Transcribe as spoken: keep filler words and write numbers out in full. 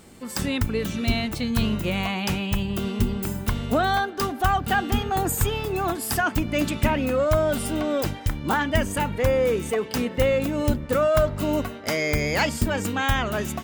Simplesmente ninguém. Quando volta bem mansinho, sorridente, carinhoso, mas dessa vez eu que dei o troco. É, as suas malas